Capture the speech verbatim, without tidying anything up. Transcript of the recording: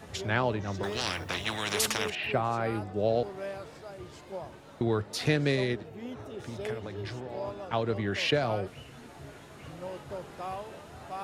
Personality number one. That you were this kind of shy wall. You were timid. Be kind of like drawn out of your shell.